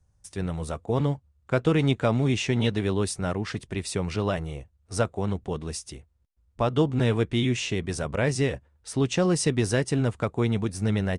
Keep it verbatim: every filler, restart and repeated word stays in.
единственному закону, который никому еще не довелось нарушить при всем желании, закону подлости. Подобное вопиющее безобразие случалось обязательно в какой-нибудь знаменательный